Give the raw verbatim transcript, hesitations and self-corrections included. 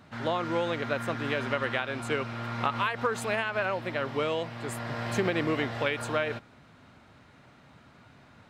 Lawn rolling, if that's something you guys have ever got into. Uh, I personally haven't, I don't think I will, just too many moving plates, right?